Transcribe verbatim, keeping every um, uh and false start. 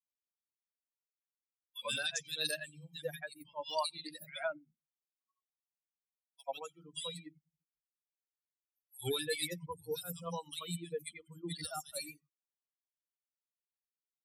وما أجمل أن يمدح بفضائل الأنعام. الرجل الطيب هو الذي يترك أثرا طيبا في قلوب الآخرين.